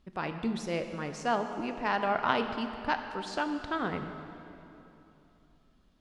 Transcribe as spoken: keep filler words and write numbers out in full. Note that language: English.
If I do say it myself, we have had our eye teeth cut for some time.